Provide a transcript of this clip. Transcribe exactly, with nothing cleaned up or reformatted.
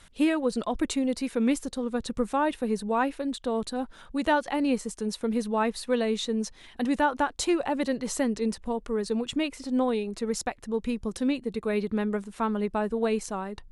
Here was an opportunity for Mister Tulliver to provide for his wife and daughter without any assistance from his wife's relations, and without that too evident descent into pauperism which makes it annoying to respectable people to meet the degraded member of the family by the wayside.